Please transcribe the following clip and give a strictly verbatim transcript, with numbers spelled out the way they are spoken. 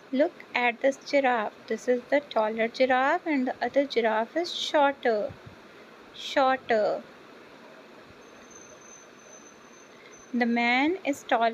Look at this giraffe. This is the taller giraffe and the other giraffe is shorter. Shorter. The man is taller.